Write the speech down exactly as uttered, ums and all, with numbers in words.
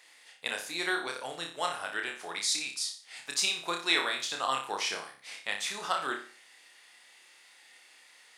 in a theater with only one hundred forty seats. The team quickly arranged an encore showing, and two hundred